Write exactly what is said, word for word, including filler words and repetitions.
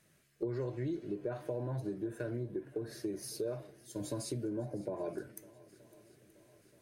Aujourd'hui, les performances des deux familles de processeurs sont sensiblement comparables.